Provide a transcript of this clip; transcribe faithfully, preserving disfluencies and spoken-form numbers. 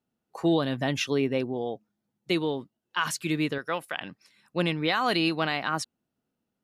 cool and eventually they will they will ask you to be their girlfriend. When in reality, when I ask